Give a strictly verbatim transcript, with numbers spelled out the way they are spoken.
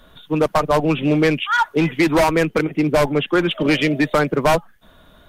segunda parte, alguns momentos individualmente permitimos algumas coisas, corrigimos isso ao intervalo.